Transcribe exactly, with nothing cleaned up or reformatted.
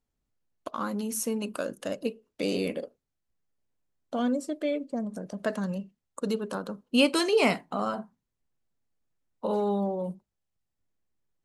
पानी से निकलता है एक पेड़। पानी से पेड़ क्या निकलता है, पता नहीं। खुद ही बता दो, ये तो नहीं है। और ओ